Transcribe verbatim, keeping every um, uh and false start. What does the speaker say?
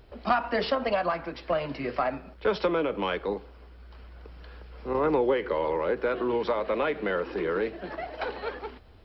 Pop, there's something I'd like to explain to you if I'm... Just a minute, Michael. Oh, I'm awake, all right. That rules out the nightmare theory.